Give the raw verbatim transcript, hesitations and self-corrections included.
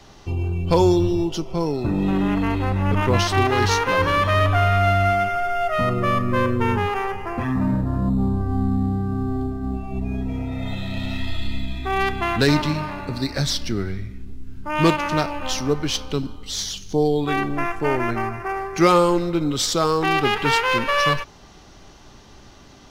Pole to pole, across the wasteland. Lady of the estuary, mudflats, rubbish dumps, falling, falling, drowned in the sound of distant traffic.